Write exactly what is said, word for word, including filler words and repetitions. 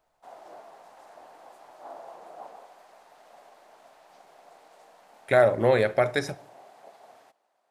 Claro, no, y aparte esa